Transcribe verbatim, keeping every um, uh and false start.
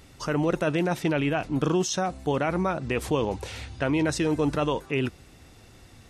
Mujer muerta de nacionalidad rusa por arma de fuego. También ha sido encontrado el